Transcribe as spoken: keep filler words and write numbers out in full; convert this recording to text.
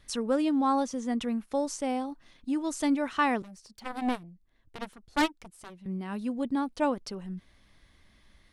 Sir William Wallace is entering full sail. You will send your hirelings to tow him in, but if a plank could save him now, you would not throw it to him.